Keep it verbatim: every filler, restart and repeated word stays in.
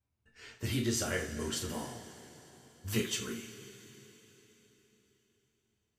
that he desired most of all: victory.